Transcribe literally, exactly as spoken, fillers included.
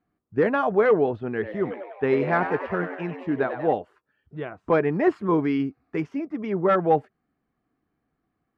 they're not werewolves when they're human. They have to turn into that wolf. Yes. But in this movie, they seem to be werewolf